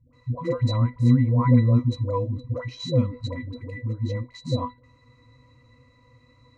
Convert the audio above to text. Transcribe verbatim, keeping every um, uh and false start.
After a time, three wagon loads of gold and precious stones came to the king for his youngest son.